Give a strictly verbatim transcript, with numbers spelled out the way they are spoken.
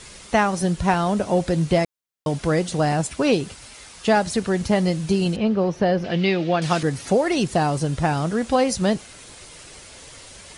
thousand pound open deck bridge last week. Job Superintendent Dean Ingle says a new one hundred forty thousand pound replacement